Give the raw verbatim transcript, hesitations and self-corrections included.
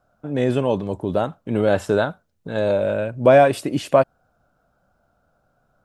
Mezun oldum okuldan, üniversiteden. Ee, bayağı işte iş